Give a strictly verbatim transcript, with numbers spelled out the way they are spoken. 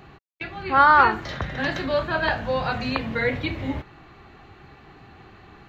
हाँ मैंने उसे बोला था वो अभी बर्ड की पूछ